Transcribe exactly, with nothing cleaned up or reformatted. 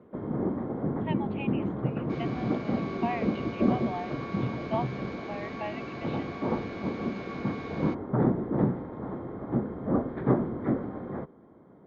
Simultaneously, Finland was required to demobilize, which was also required by the Commission.